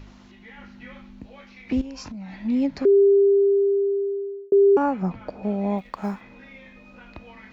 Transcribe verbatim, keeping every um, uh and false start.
песня нету клава кока